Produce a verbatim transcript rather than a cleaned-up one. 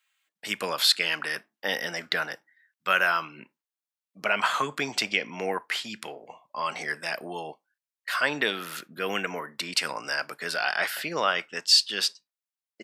people have scammed it, and, and they've done it. But um, but I'm hoping to get more people on here that will kind of go into more detail on that, because I, I feel like that's just